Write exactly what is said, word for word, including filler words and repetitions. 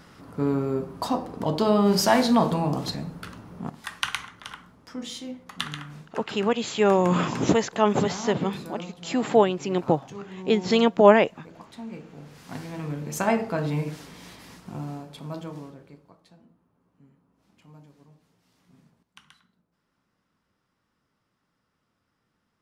그 컵 어떤 사이즈는 어떤 거 같으세요? 풀씨? Okay, what is your first come first serve? What do you queue for in Singapore? In Singapore, right? 꽉 찬 게 있고 아니면은 이렇게 사이드까지 어, 전반적으로 이렇게 꽉 찬 음, 전반적으로.